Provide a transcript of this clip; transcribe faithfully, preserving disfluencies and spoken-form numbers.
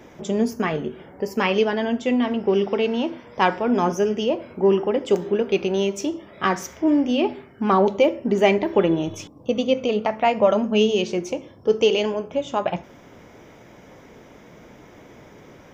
জন্য স্মাইলি। তো স্মাইলি বানানোর জন্য আমি গোল করে নিয়ে তারপর নজল দিয়ে গোল করে চোখগুলো কেটে নিয়েছি আর স্পুন দিয়ে মাউথের ডিজাইনটা করে নিয়েছি। এদিকে তেলটা প্রায় গরম হয়েই এসেছে, তো তেলের মধ্যে সব এক